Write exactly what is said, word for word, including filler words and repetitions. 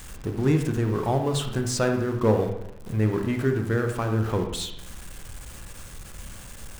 They believed that they were almost within sight of their goal, and they were eager to verify their hopes.